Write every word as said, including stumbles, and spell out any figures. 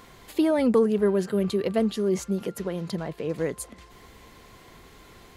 feeling Believer was going to eventually sneak its way into my favorites.